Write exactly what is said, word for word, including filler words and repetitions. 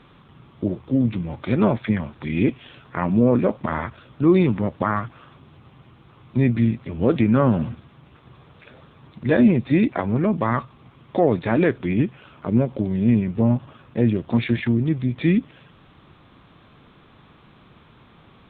Òkú Jùmọ̀kẹ́ náà fi hàn pé àwọn ọlọ́pàá ló yìnbọn pa níbi ìwọ́de náà. Lẹ́yìn tí àwọn ọlọ́pàá kọ̀ jálẹ̀ pé àwọn kò yin ìbọn ẹyọ kan ṣoṣo níbi tí